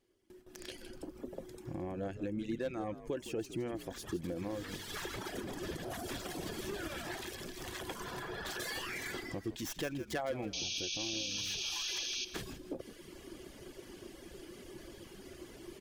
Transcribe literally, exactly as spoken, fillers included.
Voilà, la Milidane a un poil surestimé ma force tout de même. Hein. Il faut qu'il se calme carrément en fait. Hein.